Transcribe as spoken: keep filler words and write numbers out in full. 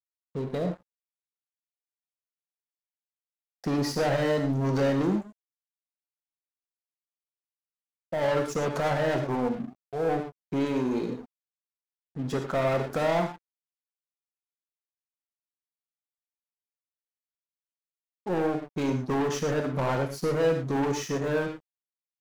ठीक है। तीसरा है न्यू दिल्ली और चौथा है रोम। ओके, जकार्ता, ओके, दो शहर भारत से है, दो शहर